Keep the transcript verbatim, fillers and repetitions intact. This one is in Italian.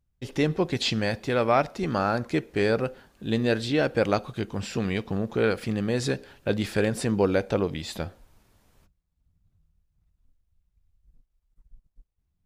Il tempo che ci metti a lavarti, ma anche per l'energia e per l'acqua che consumi. Io comunque a fine mese la differenza in bolletta l'ho vista.